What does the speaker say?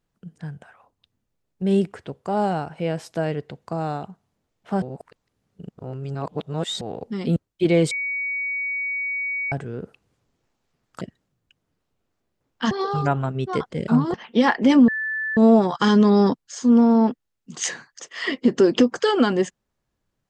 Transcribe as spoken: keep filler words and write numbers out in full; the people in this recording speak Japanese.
なんだろう、メイクとかヘアスタイルとか、ファッションのみんなのはい。インスピレーションあるあドラマ見てて、韓国。あ、いや、でも、もう、あの、その、えっと、極端なんです